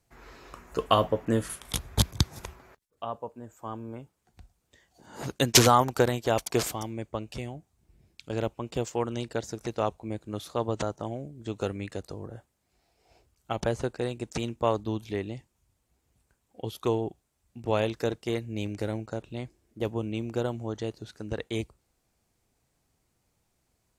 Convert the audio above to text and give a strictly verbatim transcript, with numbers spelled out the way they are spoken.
तो आप अपने आप अपने फार्म में इंतज़ाम करें कि आपके फार्म में पंखे हों। अगर आप पंखे अफोर्ड नहीं कर सकते तो आपको मैं एक नुस्खा बताता हूँ जो गर्मी का तोड़ है। आप ऐसा करें कि तीन पाव दूध ले लें, उसको बॉयल करके नीम गर्म कर लें। जब वो नीम गर्म हो जाए तो उसके अंदर एक